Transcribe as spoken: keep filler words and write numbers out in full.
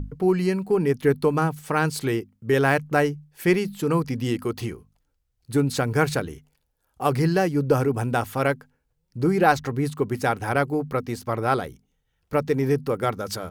नेपोलियनको नेतृत्वमा फ्रान्सले बेलायतलाई फेरि चुनौती दिएको थियो, जुन सङ्घर्षले अघिल्ला युद्धहरूभन्दा फरक दुई राष्ट्रबिचको विचारधाराको प्रतिस्पर्धालाई प्रतिनिधित्व गर्दछ।